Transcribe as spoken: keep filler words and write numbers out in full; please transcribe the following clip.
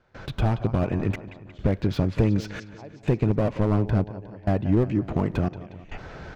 to talk about and perspectives on things I've been thinking about for a long time. Add your viewpoint on it.